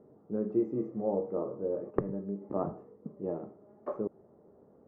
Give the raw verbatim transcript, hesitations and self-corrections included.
You know, J C is more about the academic part. Yeah. So